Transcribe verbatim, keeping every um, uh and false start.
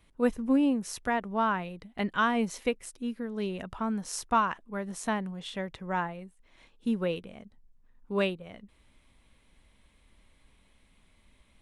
with wings spread wide and eyes fixed eagerly upon the spot where the sun was sure to rise. He waited, waited.